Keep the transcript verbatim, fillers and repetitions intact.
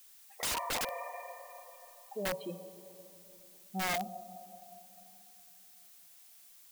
Conte. Hã?